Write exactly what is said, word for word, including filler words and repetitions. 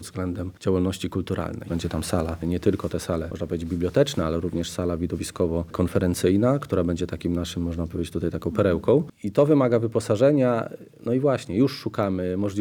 względem działalności kulturalnej. Będzie tam sala, nie tylko te sale, można powiedzieć biblioteczne, ale również sala widowiskowo-konferencyjna, która będzie takim naszym, można powiedzieć tutaj taką perełką. I to wymaga wyposażenia. No i właśnie, już szukamy możliwości